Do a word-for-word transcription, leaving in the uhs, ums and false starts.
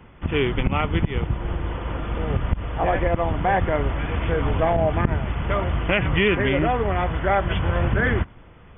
YouTube in live video. I like that on the back of it. It says it's all mine. That's good, man. There's another one I was driving for a dude.